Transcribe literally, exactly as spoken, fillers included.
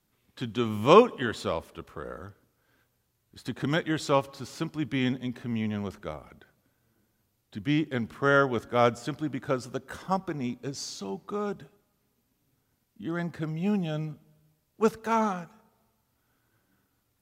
To devote yourself to prayer is to commit yourself to simply being in communion with God. To be in prayer with God simply because the company is so good. You're in communion with God.